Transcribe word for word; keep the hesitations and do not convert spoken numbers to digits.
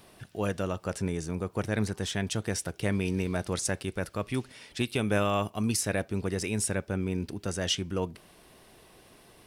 oldalakat nézünk, akkor természetesen csak ezt a kemény Németország képet kapjuk, és itt jön be a, a mi szerepünk, vagy az én szerepem, mint utazási blog.